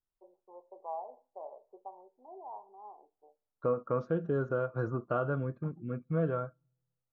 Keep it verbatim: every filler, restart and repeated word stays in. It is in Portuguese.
coisas que você gosta, fica muito melhor, não acha? Com, com certeza, é. O resultado é muito, muito melhor.